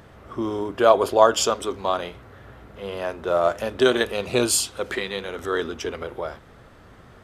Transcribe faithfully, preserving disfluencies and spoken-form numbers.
who dealt with large sums of money and, uh, and did it, in his opinion, in a very legitimate way.